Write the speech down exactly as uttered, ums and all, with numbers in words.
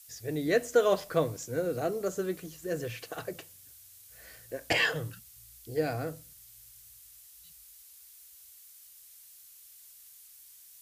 Wenn du jetzt darauf kommst, ne, dann das ist wirklich sehr, sehr stark. Ja.